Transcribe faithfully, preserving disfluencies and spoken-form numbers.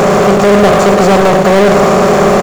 Korumak çok güzel noktaları.